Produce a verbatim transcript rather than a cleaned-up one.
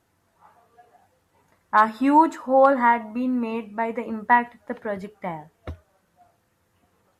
A huge hole had been made by the impact of the projectile.